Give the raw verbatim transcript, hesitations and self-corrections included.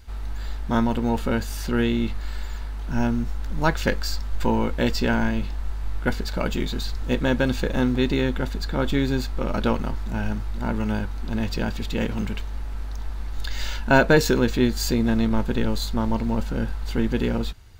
my Modern Warfare three um, lag fix for A T I graphics card users. It may benefit NVIDIA graphics card users, but I don't know. Um, I run a, an A T I fifty-eight hundred. Uh, basically, if you've seen any of my videos, my Modern Warfare three videos,